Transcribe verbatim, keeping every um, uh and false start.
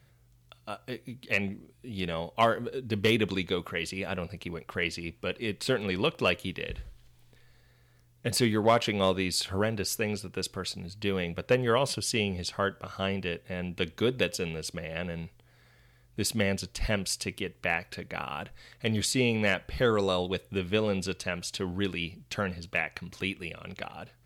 uh, and, you know, are debatably go crazy. I don't think he went crazy, but it certainly looked like he did. And so you're watching all these horrendous things that this person is doing, but then you're also seeing his heart behind it and the good that's in this man and this man's attempts to get back to God. And you're seeing that parallel with the villain's attempts to really turn his back completely on God.